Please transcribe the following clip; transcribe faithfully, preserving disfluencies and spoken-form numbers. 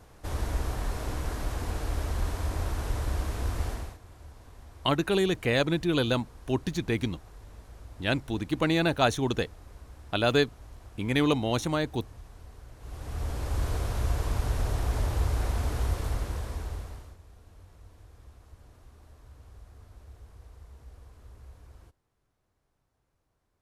അടുക്കളയിലെ കാബിനറ്റുകളെല്ലാം പൊട്ടിച്ചിട്ടേക്കുന്നു. ഞാൻ പുതുക്കിപ്പണിയാനാ കാശ് കൊടുത്തേ, അല്ലാതെ ഇങ്ങനെയുള്ള മോശമായ കൊ